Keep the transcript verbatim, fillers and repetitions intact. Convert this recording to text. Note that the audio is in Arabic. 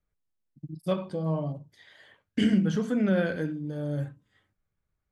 بالظبط اه. بشوف ان ال-